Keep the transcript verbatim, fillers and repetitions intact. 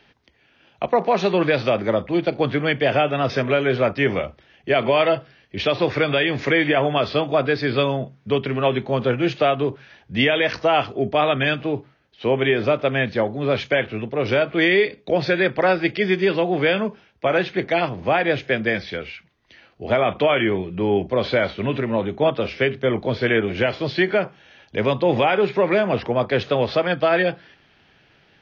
A proposta da universidade gratuita continua emperrada na Assembleia Legislativa e agora está sofrendo aí um freio de arrumação com a decisão do Tribunal de Contas do Estado de alertar o Parlamento sobre exatamente alguns aspectos do projeto e conceder prazo de quinze dias ao governo para explicar várias pendências. O relatório do processo no Tribunal de Contas, feito pelo conselheiro Gerson Sica, levantou vários problemas, como a questão orçamentária